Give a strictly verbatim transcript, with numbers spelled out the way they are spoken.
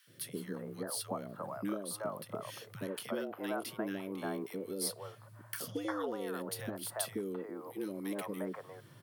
to hear whatsoever. No subtlety. But it came out in nineteen ninety. It was clearly an attempt to, you know, make a new